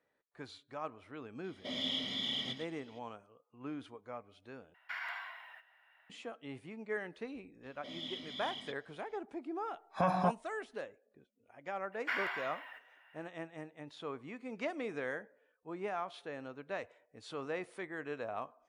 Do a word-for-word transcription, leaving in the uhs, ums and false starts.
because God was really moving, and they didn't want to lose what God was doing. If you can guarantee that you can get me back there, because I got to pick him up on Thursday, because I got our date booked out, and, and, and, and so if you can get me there, well, yeah, I'll stay another day. And so they figured it out,